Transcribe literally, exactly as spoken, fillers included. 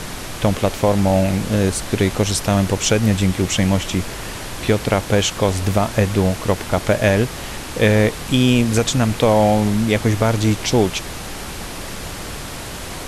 tą platformą, z której korzystałem poprzednio, dzięki uprzejmości Piotra Peszko z dwa edu kropka pe el i zaczynam to jakoś bardziej czuć.